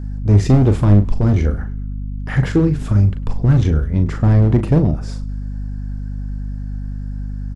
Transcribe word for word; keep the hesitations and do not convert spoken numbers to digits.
They seem to find pleasure, actually find pleasure in trying to kill us.